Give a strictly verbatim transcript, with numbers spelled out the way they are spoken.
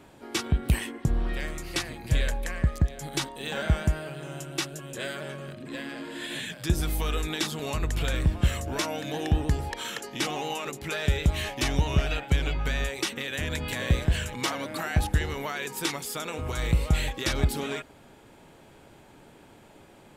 This is for them niggas who wanna play. Wrong move, you don't wanna play. You gon' end up in the bag, it ain't a game. Mama crying, screaming, why they took my son away? Yeah, we totally